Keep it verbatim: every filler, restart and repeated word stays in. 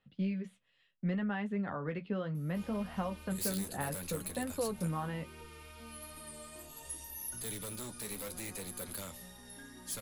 abuse, minimizing or ridiculing mental health symptoms as potential demonic. तेरी बंदूक, तेरी वर्दी, तेरी तनख्वाह